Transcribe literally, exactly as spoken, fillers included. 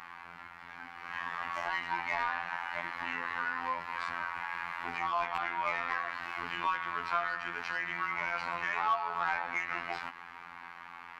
Would you like to, uh, would you like to retire to the trading room and ask for